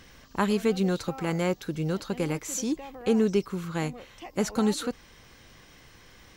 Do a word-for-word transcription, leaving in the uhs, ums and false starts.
arrivaient d'une autre planète ou d'une autre galaxie et nous découvraient. Est-ce qu'on ne souhaite